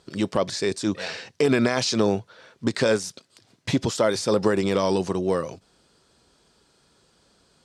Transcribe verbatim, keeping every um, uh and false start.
you'll probably say it too, yeah. international, because people started celebrating it all over the world.